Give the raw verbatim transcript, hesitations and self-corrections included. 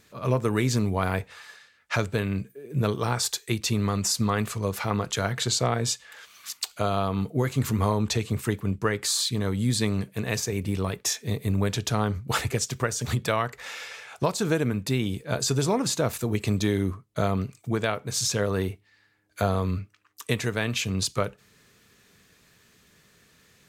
A lot of the reason why I have been in the last eighteen months mindful of how much I exercise, um, working from home, taking frequent breaks, you know, using an S A D light in, in wintertime when it gets depressingly dark, lots of vitamin D. Uh, so there's a lot of stuff that we can do um, without necessarily um, interventions, but